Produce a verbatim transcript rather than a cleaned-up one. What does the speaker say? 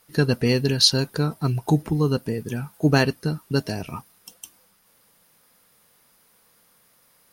Basílica de pedra seca amb cúpula de pedra, coberta de terra.